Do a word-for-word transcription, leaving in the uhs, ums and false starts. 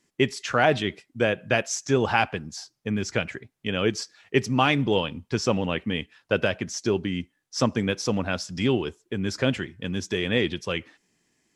it's tragic that that still happens in this country. You know, it's it's mind blowing to someone like me that that could still be something that someone has to deal with in this country in this day and age. It's like,